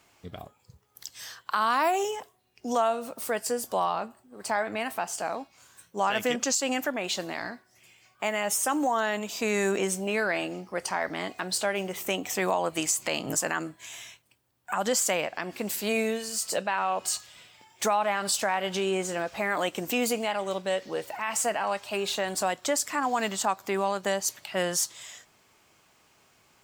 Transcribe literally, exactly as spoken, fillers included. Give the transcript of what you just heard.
about? I love Fritz's blog, Retirement Manifesto. A lot Thank of you. interesting information there. And as someone who is nearing retirement, I'm starting to think through all of these things. And I'm, I'll just say it, I'm confused about drawdown strategies, and I'm apparently confusing that a little bit with asset allocation. So I just kind of wanted to talk through all of this because